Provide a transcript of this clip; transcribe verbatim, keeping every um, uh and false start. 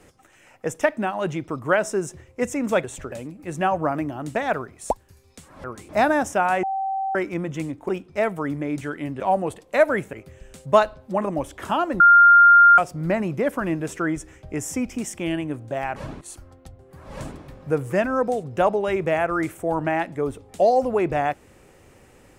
As technology progresses, it seems like a string is now running on batteries. N S I imaging equally every major into almost everything, but one of the most common across many different industries is C T scanning of batteries. The venerable double A battery format goes all the way back